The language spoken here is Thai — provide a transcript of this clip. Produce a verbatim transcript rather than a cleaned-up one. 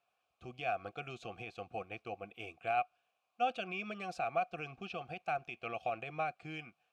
ทุกอย่างมันก็ดูสมเหตุสมผลในตัวมันเองครับนอกจากนี้มันยังสามารถตรึงผู้ชมให้ตามติดตัวละครได้มากขึ้น